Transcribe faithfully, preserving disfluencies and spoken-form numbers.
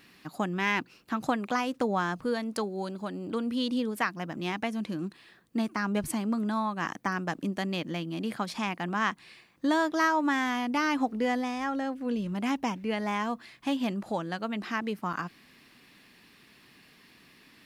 คนมากทั้งคนใกล้ตัวเพื่อนจูนคนรุ่นพี่ที่รู้จักอะไรแบบนี้ไปจนถึงในตามเว็บไซต์เมืองนอกอ่ะตามแบบอินเทอร์เน็ตอะไรอย่างเงี้ยที่เขาแชร์กันว่าเลิกเหล้ามาได้หกเดือนแล้วเลิกบุหรี่มาได้แปดเดือนแล้วให้เห็นผลแล้วก็เป็นภาพ before after